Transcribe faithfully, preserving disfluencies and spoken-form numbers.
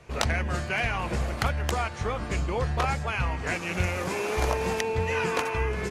The hammer down. It's the Country Fried Truck endorsed by Clown Canyon.